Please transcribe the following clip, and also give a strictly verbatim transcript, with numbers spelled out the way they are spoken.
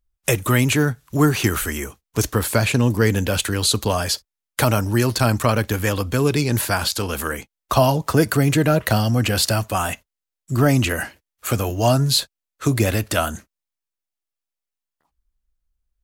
At Grainger, we're here for you with professional-grade industrial supplies. Count on real-time product availability and fast delivery. Call, click Grainger dot com, or just stop by. Grainger, for the ones who get it done.